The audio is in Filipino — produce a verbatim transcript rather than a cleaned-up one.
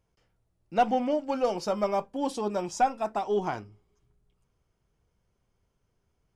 na bumubulong sa mga puso ng sangkatauhan.